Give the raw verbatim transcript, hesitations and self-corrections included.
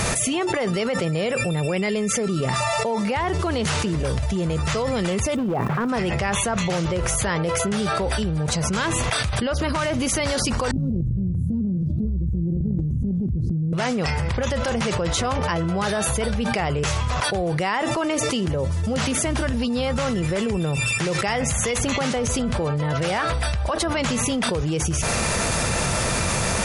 Siempre debe tener una buena lencería. Hogar con estilo. Tiene todo en lencería. Ama de casa, Bondex, Sanex, Nico y muchas más. Los mejores diseños y colores en baño, protectores de colchón, almohadas cervicales. Hogar con estilo. Multicentro El Viñedo, nivel uno. Local C cincuenta y cinco, nave A, ocho veinticinco diecisiete.